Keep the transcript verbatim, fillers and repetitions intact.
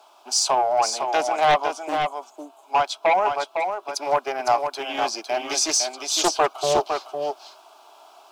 so on. So it doesn't have, it doesn't a, have a much power, much but power, but it's more than enough more to than use use it. And this is, and this super, is cool. super cool.